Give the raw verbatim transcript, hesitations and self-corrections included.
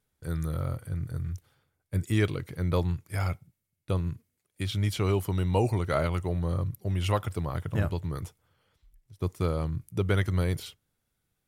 en, uh, en, en, en eerlijk. En dan, ja, dan is er niet zo heel veel meer mogelijk eigenlijk om, uh, om je zwakker te maken dan ja. op dat moment. Dus dat, uh, daar ben ik het mee eens.